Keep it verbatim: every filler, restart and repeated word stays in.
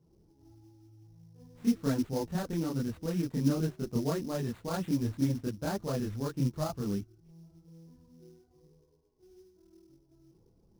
Hey friends, while tapping on the display you can notice that the white light is flashing. This means that backlight is working properly.